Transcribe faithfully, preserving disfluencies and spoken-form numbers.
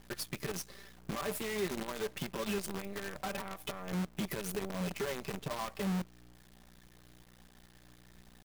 because my theory is more that people just linger at halftime because they want to drink and talk and